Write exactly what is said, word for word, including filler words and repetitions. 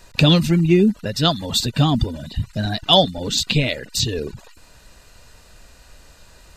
Coming from you, that's almost a compliment, and I almost care, too.